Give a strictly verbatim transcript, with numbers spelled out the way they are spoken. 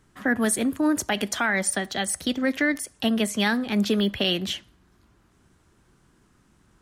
Stafford was influenced by guitarists such as Keith Richards, Angus Young, and Jimmy Page.